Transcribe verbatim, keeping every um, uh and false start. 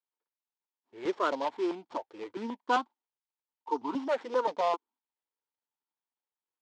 हे फार्मासीन चॉकलेटी विकतात? खबरूच नाशिल्लें म्हाका.